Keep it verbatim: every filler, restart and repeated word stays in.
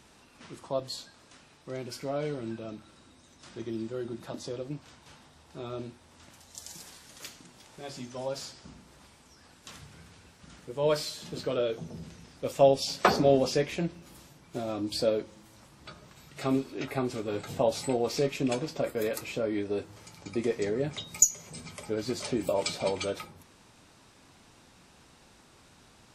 with clubs around Australia, and um, they're getting very good cuts out of them. Um, Massey Vice. The Vice has got a, a false smaller section, um, so it comes, it comes with a false smaller section. I'll just take that out to show you the, the bigger area. So there's just two bolts hold that